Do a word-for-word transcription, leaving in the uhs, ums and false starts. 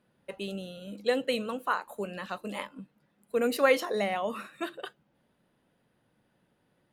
ปีนี้ เรื่องธีมต้องฝากคุณนะคะคุณแอม คุณต้องช่วยฉันแล้ว